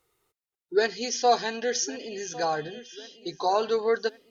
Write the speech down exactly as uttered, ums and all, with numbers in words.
When he saw Henderson in his garden, he called over the